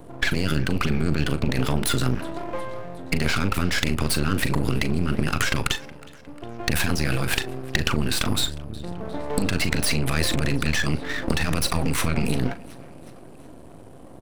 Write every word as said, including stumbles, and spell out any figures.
Schwere, dunkle Möbel drücken den Raum zusammen. In der Schrankwand stehen Porzellanfiguren, die niemand mehr abstaubt. Der Fernseher läuft, der Ton ist aus. Untertitel ziehen weiß über den Bildschirm und Herberts Augen folgen ihnen.